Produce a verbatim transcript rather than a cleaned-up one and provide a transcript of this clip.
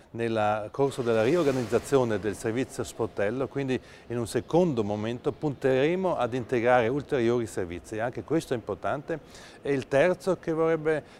nel corso della riorganizzazione del servizio sportello, quindi in un secondo momento punteremo ad integrare ulteriori servizi, anche questo è importante. E il terzo che vorrebbe